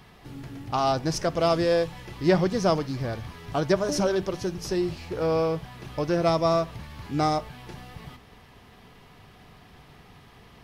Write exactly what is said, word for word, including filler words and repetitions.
A dneska právě je hodně závodních her, ale devadesát devět procent se jich uh, odehrává na